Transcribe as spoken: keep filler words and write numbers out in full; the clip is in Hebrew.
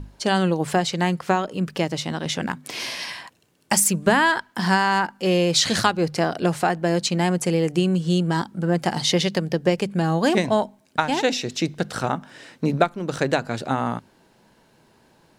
שלנו לרופאי השיניים כבר עם פקיעת השן הראשונה. הסיבה השכיחה ביותר להופעת בעיות שיניים אצל ילדים היא מה? באמת הששת המדבקת מההורים? כן, או... הששת שהתפתחה, נדבקנו בחיידק,